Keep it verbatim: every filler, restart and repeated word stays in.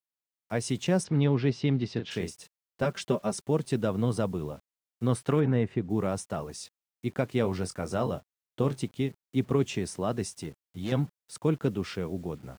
А сейчас мне уже семьдесят шесть, так что о спорте давно забыла. Но стройная фигура осталась. И, как я уже сказала, тортики и прочие сладости ем сколько душе угодно.